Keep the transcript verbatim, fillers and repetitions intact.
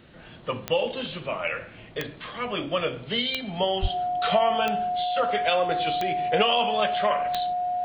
The voltage divider is probably one of the most common circuit elements you'll see in all of electronics.